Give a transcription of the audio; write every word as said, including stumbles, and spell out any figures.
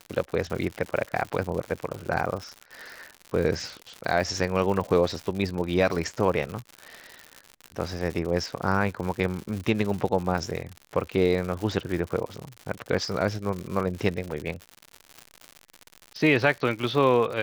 puedes moverte por acá, puedes moverte por los lados, puedes, a veces en algunos juegos es tú mismo guiar la historia, ¿no? Entonces les digo eso, ay, como que entienden un poco más de por qué nos gustan los videojuegos, ¿no? Porque a veces, a veces no, no lo entienden muy bien. Sí, exacto. Incluso